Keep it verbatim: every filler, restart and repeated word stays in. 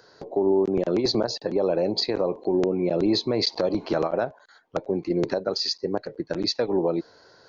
El colonialisme seria l'herència del colonialisme històric i alhora la continuïtat del sistema capitalista globalitzat.